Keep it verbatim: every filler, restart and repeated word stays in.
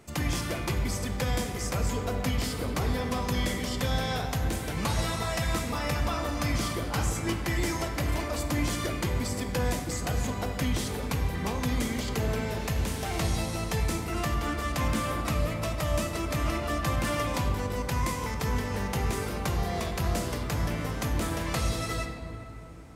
Тышка, без тебя и сразу одышка, моя малышка. Моя, моя, моя малышка, ослепила, как фотовспышка. Без тебя и сразу одышка, малышка.